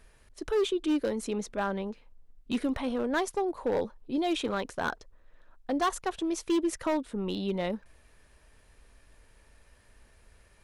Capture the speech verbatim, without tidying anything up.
Suppose you do go and see Miss Browning. You can pay her a nice long call, you know she likes that. And ask after Miss Phoebe's cold from me, you know.